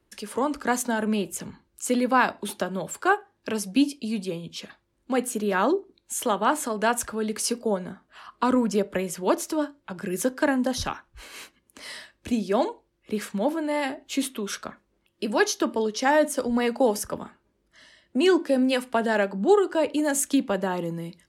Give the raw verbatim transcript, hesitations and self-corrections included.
фронт красноармейцам. Целевая установка – разбить Юденича. Материал – слова солдатского лексикона. Орудие производства – огрызок карандаша. Прием – рифмованная частушка. И вот что получается у Маяковского. «Милкой мне в подарок бурка и носки подарены.